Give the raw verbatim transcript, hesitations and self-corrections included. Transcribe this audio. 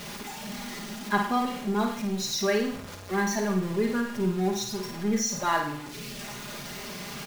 A public mountains trail runs along the river to most of this valley.